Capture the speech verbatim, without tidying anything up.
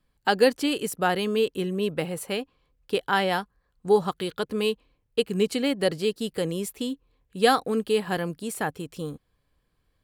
اگرچہ اس بارے میں علمی بحث ہے کہ آیا وہ حقیقت میں ایک نچلے درجے کی کنیز تھی یا ان کے حرم کی ساتھی تھیں ۔